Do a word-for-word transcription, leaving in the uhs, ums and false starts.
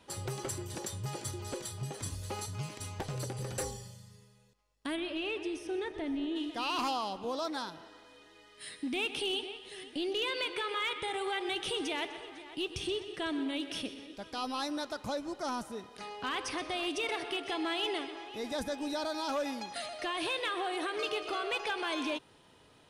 अरे ए जी सुना तनी का हो बोलो ना। देखी इंडिया में कमाए तो रुआ नहीं जात, ये ठीक काम नहीं खे। तो कमाई ना तो खैबू कहाँ से? आज हता एजे रह के कमाई ना, एजे से गुजारा ना होई। काहे ना होई, हमनी के कमे कमाइल जाई।